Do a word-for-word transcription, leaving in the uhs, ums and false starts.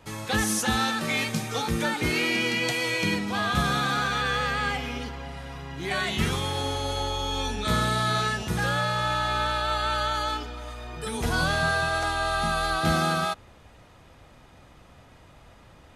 Kasakit o kalipay, yayungan tang duha.